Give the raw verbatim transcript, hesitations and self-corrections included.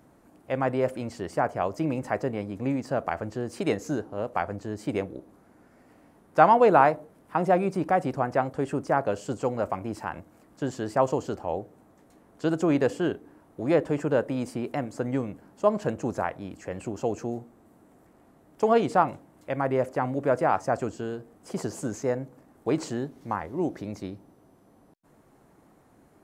M I D F 因此下调今明财政年盈利预测百分之七点四和百分之七点五。展望未来，行家预计该集团将推出价格适中的房地产，支持销售势头。值得注意的是，五月推出的第一期 M Senyum 双层住宅已全数售出。综合以上 ，M I D F 将目标价下修至七十四仙，维持买入评级。